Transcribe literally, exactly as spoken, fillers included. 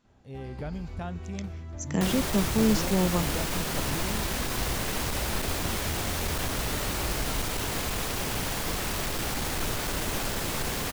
Скажи плохое слово.